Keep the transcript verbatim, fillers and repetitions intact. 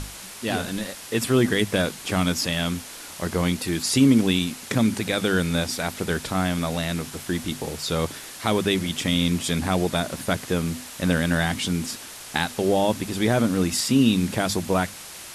Yeah, yeah. And it's really great that John and Sam are going to seemingly come together in this after their time in the land of the Free People. So how would they be changed, and how will that affect them in their interactions at the Wall? Because we haven't really seen Castle Black